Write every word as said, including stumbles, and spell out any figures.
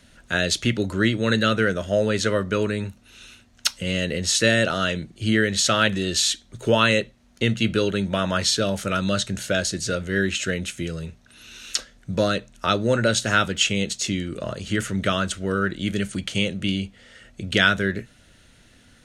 as people greet one another in the hallways of our building. And instead, I'm here inside this quiet, empty building by myself, and I must confess it's a very strange feeling. But I wanted us to have a chance to uh, hear from God's Word, even if we can't be gathered